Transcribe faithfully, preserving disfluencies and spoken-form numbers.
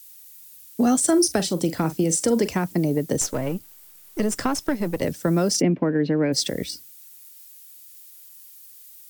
While some specialty coffee is still decaffeinated this way, it is cost prohibitive for most importers or roasters.